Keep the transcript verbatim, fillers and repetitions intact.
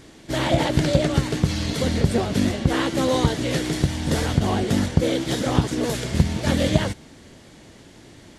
Моя пиво, подключенный на колодец, все равно я пить не брошу, даже я